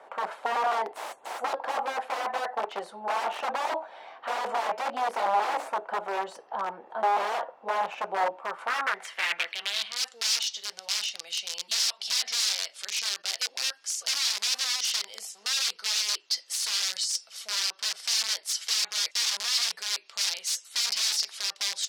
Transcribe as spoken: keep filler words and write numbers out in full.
performance slipcover fabric, which is washable. However, I did use a lot of slipcovers um, on that washable performance fabric, and I have washed it in the washing machine. You can't dry it for sure, but it works. Anyway, Revolution is a really great source for performance fabric at a really great price. Fantastic for upholstery.